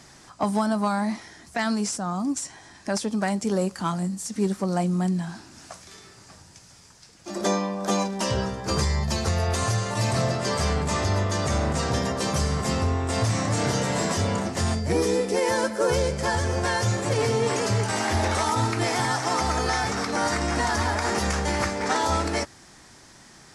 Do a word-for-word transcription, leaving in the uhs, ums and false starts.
of one of our family songs that was written by Auntie Leigh Collins, the beautiful Laimana.